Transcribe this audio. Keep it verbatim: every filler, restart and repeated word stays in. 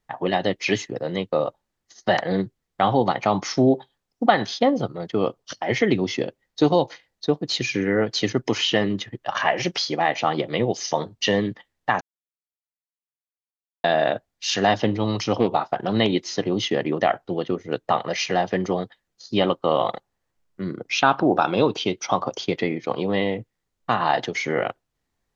买回来的止血的那个粉，然后晚上铺铺半天，怎么就还是流血？最后最后其实其实不深，就还是皮外伤，也没有缝针。呃，十来分钟之后吧，反正那一次流血有点多，就是等了十来分钟，贴了个嗯纱布吧，没有贴创可贴这一种，因为怕就是